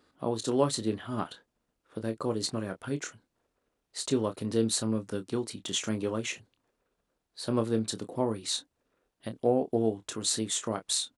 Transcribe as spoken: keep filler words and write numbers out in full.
I was delighted in heart, for that God is not our patron. Still I condemned some of the guilty to strangulation, some of them to the quarries, and all, all to receive stripes.